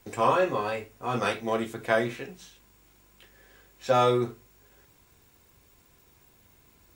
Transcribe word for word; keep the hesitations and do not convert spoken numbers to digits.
time I, I make modifications. So